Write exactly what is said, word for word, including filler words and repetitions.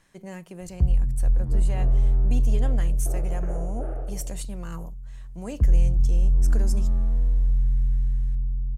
Teď na nějaký veřejný akce, protože být jenom na Instagramu je strašně málo. Moji klienti, skoro z nich